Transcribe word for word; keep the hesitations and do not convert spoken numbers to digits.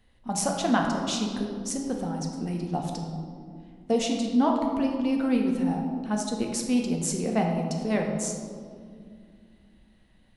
On such a matter she could sympathise with Lady Lufton, though she did not completely agree with her as to the expediency of any interference.